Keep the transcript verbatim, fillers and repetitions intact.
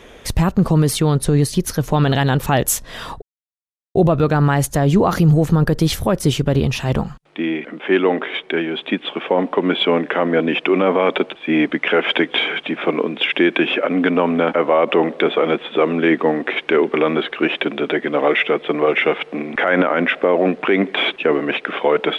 Expertenkommission zur Justizreform in Rheinland-Pfalz. Oberbürgermeister Joachim Hofmann-Göttich freut sich über die Entscheidung. Die Empfehlung der Justizreformkommission kam ja nicht unerwartet. Sie bekräftigt die von uns stetig angenommene Erwartung, dass eine Zusammenlegung der Oberlandesgerichte und der Generalstaatsanwaltschaften keine Einsparung bringt. Ich habe mich gefreut, dass